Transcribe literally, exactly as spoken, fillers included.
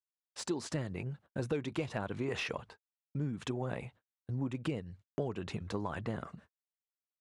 still standing as though to get out of earshot, moved away, and Wood again ordered him to lie down.